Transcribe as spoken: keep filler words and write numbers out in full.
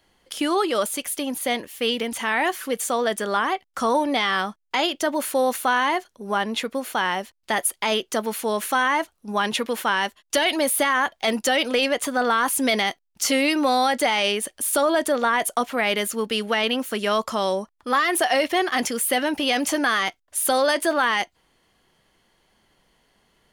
Cure your sixteen cent feed-in tariff with Solar Delight. Call now. eight four four five, one five five five. That's eight four four five, one five five five. Don't miss out and don't leave it to the last minute. Two more days. Solar Delight's operators will be waiting for your call. Lines are open until seven p m tonight. Solar Delight.